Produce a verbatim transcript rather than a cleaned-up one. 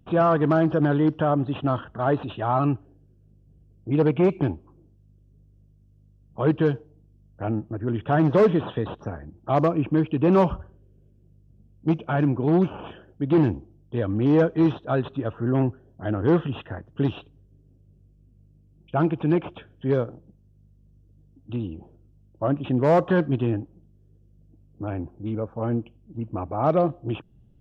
Jahre gemeinsam erlebt haben, sich nach dreißig Jahren wieder begegnen. Heute kann natürlich kein solches Fest sein, aber ich möchte dennoch mit einem Gruß beginnen, der mehr ist als die Erfüllung einer Höflichkeitspflicht. Ich danke zunächst für die freundlichen Worte, mit denen mein lieber Freund Dietmar Bader mich